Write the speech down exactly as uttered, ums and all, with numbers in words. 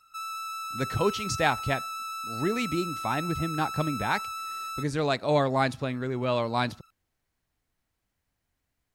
the coaching staff kept really being fine with him not coming back because they're like, oh, our line's playing really well. Our line's